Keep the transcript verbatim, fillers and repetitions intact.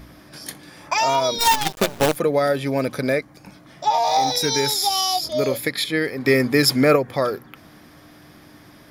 Um, you put both of the wires you want to connect into this little fixture, and then this metal part